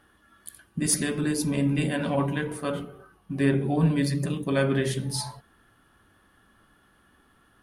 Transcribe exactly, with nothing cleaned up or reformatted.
This label is mainly an outlet for their own musical collaborations.